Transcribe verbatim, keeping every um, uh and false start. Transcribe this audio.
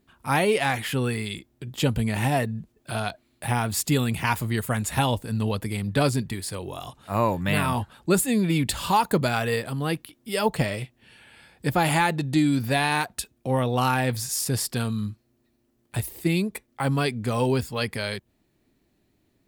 I actually, jumping ahead, uh, have stealing half of your friend's health in the what the game doesn't do so well. Oh, man. Now, listening to you talk about it, I'm like, yeah, okay. If I had to do that or a lives system, I think I might go with like a